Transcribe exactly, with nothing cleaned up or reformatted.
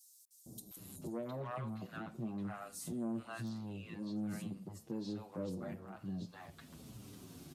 Tomorrow cannot be crossed unless he is wearing the silver spread around his neck.